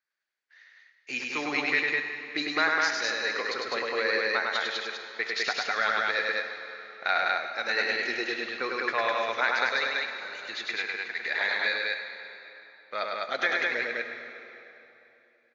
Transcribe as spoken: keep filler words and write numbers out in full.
He thought he could beat Max, and then it got to the point where Max just, just basically slapped him around a bit. Uh, and then he did, did, did build the car for Max, I think, and he just couldn't, couldn't get a hang of it. But uh, I don't think Red, Red